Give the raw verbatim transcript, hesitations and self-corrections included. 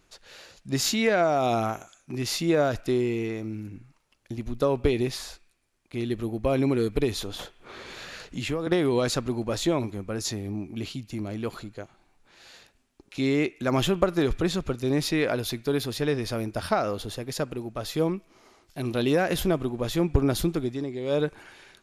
Decía, decía este, el diputado Pérez que le preocupaba el número de presos. Y yo agrego a esa preocupación, que me parece legítima y lógica, que la mayor parte de los presos pertenece a los sectores sociales desaventajados. O sea que esa preocupación en realidad es una preocupación por un asunto que tiene que ver